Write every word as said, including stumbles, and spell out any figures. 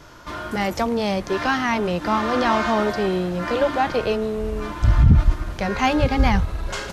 Mà trong nhà chỉ có hai mẹ con với nhau thôi thì những cái lúc đó thì em cảm thấy như thế nào?